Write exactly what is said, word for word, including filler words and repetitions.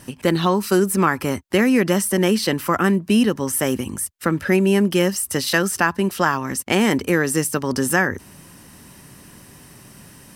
than Whole Foods Market. They're your destination for unbeatable savings, from premium gifts to show-stopping flowers and irresistible desserts.